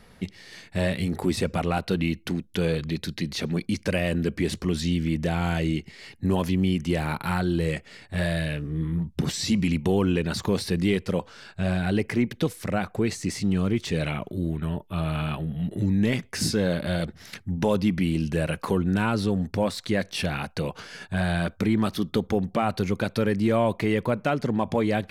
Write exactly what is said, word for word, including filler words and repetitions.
Eh, in cui si è parlato di, tutto, di tutti diciamo, i trend più esplosivi, dai nuovi media alle eh, possibili bolle nascoste dietro eh, alle cripto. Fra questi signori c'era uno, uh, un, un ex uh, bodybuilder col naso un po' schiacciato, uh, prima tutto pompato, giocatore di hockey e quant'altro, ma poi anche